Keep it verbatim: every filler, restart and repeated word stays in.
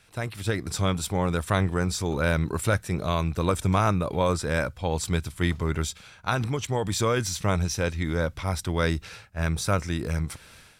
Thank you for taking the time this morning there, Frank Rinsel, um, reflecting on the life of the man that was uh, Paul Smith of Freebooters, and much more besides, as Fran has said, who uh, passed away um, sadly um,